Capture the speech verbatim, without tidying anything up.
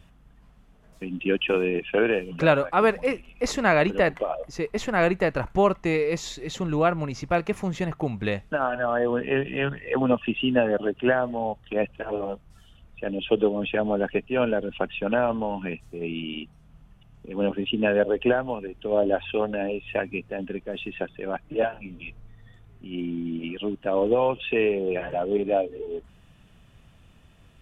veintiocho de febrero. Claro, a ver, es, es una garita es una garita de transporte, es es un lugar municipal, ¿qué funciones cumple? No, no, es, es, es una oficina de reclamo que ha estado, o sea, nosotros cuando llegamos a la gestión la refaccionamos, este, y es una oficina de reclamos de toda la zona esa que está entre calle San Sebastián y, y Ruta O doce, a la vera de